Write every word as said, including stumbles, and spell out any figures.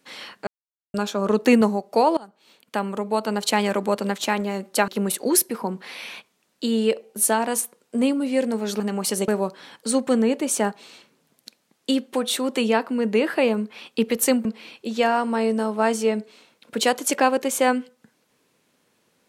нашого рутинного кола, там робота, навчання, робота, навчання тяг якимось успіхом. І зараз неймовірно важливо важливо зупинитися і почути, як ми дихаємо. І під цим я маю на увазі почати цікавитися